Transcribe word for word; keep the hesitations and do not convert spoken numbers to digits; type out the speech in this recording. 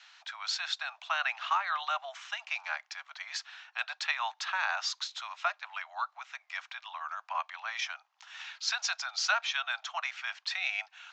to assist in planning higher-level thinking activities and detailed tasks to effectively work with the gifted learner population. Since its inception in twenty fifteen,